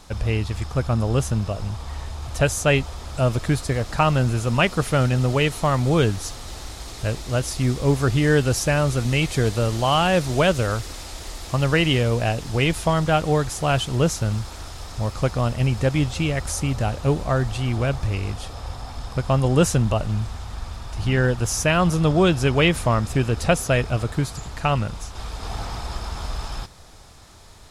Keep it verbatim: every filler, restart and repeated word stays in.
page, if you click on the listen button. The test site of Acoustica Commons is a microphone in the Wavefarm Woods that lets you overhear the sounds of nature, the live weather on the radio at wavefarm.org slash listen, or click on any W G X C dot org webpage. Click on the listen button to hear the sounds in the woods at Wavefarm through the test site of Acoustica Commons.